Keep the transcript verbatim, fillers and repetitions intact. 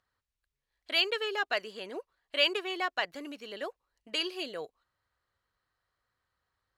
రెండువేల పదిహేను, రెండువేల పద్దెనిమిదిలలో ఢిల్లీలో